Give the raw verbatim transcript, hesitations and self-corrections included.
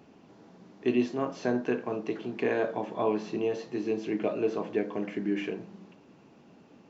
IT is not centred on taking care of our senior citizens regardless of their contribution